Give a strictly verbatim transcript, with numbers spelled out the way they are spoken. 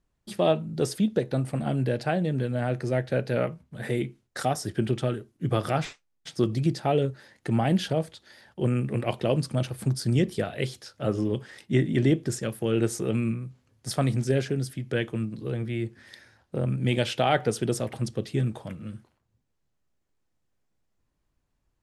war das Feedback dann von einem der Teilnehmenden, der halt gesagt hat, ja, hey, krass, ich bin total überrascht. So digitale Gemeinschaft und, und auch Glaubensgemeinschaft funktioniert ja echt. Also ihr, ihr lebt es ja voll. Das, ähm, das fand ich ein sehr schönes Feedback und irgendwie ähm, mega stark, dass wir das auch transportieren konnten.